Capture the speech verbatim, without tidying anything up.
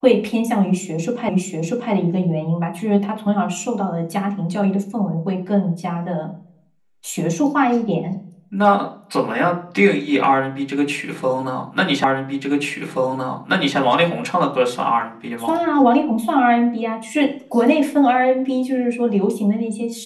会偏向于学术派学术派的一个原因吧，就是他从小受到的家庭教育的氛围会更加的学术化一点。那怎么样定义 R and B 这个曲风呢？那你像 R and B 这个曲风呢？那你像王力宏唱的歌算 R and B 吗？算啊，王力宏算 R and B 啊，就是国内分 R and B， 就是说流行的那些